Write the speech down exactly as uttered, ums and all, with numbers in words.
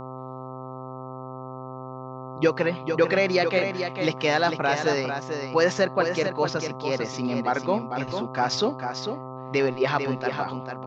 Yo, cre yo, yo creería, yo que, creería que les queda la, les frase, queda la de, frase de puede ser cualquier, puede ser cosa, cualquier si quieres, sin embargo, sin embargo, en su caso, caso deberías, deberías apuntar, apuntar